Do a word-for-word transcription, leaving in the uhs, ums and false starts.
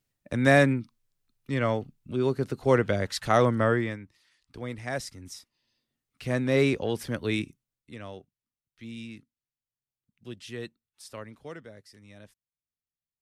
And then, you know, we look at the quarterbacks, Kyler Murray and Dwayne Haskins. Can they ultimately, you know, be legit starting quarterbacks in the N F L?